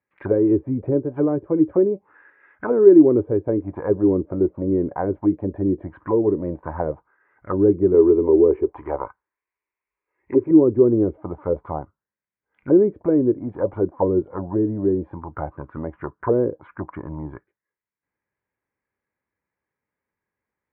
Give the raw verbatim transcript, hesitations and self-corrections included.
Today is the tenth of July twenty twenty, and I really want to say thank you to everyone for listening in as we continue to explore what it means to have a regular rhythm of worship together. If you are joining us for the first time, let me explain that each episode follows a really, really simple pattern. It's a mixture of prayer, scripture, and music.